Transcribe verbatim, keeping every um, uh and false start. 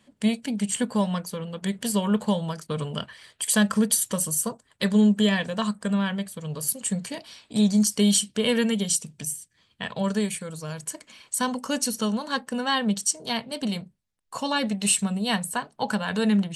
büyük bir güçlük olmak zorunda, büyük bir zorluk olmak zorunda. Çünkü sen kılıç ustasısın. E bunun bir yerde de hakkını vermek zorundasın. Çünkü ilginç, değişik bir evrene geçtik biz. Yani orada yaşıyoruz artık. Sen bu kılıç ustalığının hakkını vermek için yani ne bileyim kolay bir düşmanı yensen o kadar da önemli bir